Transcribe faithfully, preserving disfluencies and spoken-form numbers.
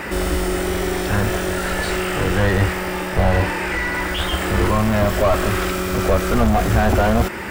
đây đây con quạt quạt rất là mạnh, hai cái nó